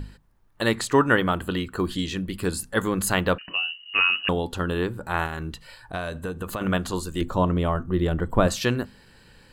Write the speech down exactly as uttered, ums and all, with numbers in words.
an extraordinary amount of elite cohesion because everyone signed up no alternative, and uh, the, the fundamentals of the economy aren't really under question.